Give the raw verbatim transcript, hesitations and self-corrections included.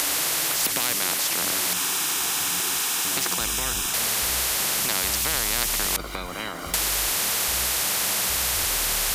Spymaster. He's Clint Barton. No, he's very accurate with a bow and arrow.